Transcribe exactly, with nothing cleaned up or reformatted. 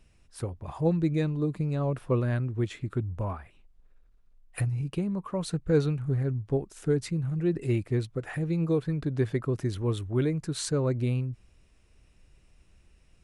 So Pahom began looking out for land which he could buy. And he came across a peasant who had bought thirteen hundred acres, but having got into difficulties was willing to sell again.